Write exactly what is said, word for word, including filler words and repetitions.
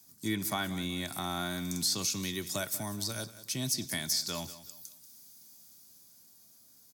You can find me on social media platforms at Jancy Pants still.